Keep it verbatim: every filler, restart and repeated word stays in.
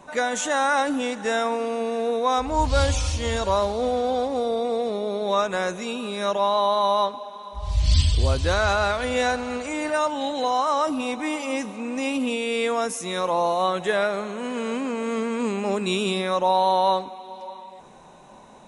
شاهدا ومبشرا ونذيرا وداعيا إلى الله بإذنه وسراجا منيرا